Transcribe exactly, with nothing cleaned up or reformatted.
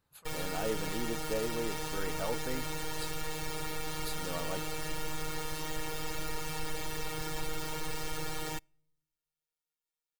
and I even eat it daily. It's very healthy. You know, I like